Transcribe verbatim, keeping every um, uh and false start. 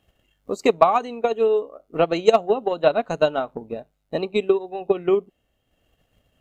उसके बाद इनका जो रवैया हुआ बहुत ज्यादा खतरनाक हो गया, यानी कि लोगों को लूट